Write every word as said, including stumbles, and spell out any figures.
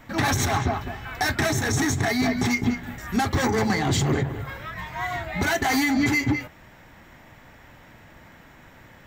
Kasa, ekasa sister yinti, nako Roma ya sore. Brother yinti.